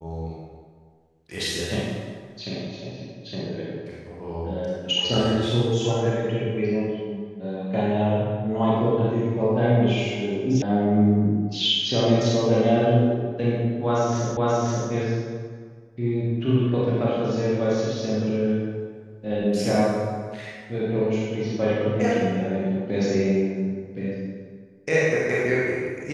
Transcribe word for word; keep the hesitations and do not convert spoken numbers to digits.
Ou este ano. Sim, sim, sim, sim, sem dúvida. Ou, Uh, especialmente se o, se o André Ventura, por exemplo, uh, ganhar, não é que eu acredito que ele ganhe, mas uh, um, especialmente se ele ganhar, tenho quase, a cer- quase a certeza que tudo o que ele tentar fazer vai ser sempre uh, sim. negado uh, pelos principais partidos, É, nomeadamente o P S D e o P S. é, é, é, é,